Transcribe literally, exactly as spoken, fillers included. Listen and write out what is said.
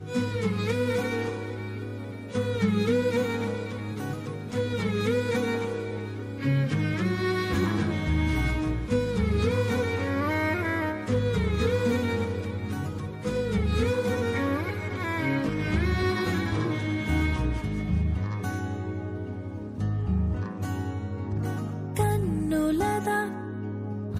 కన్నులదా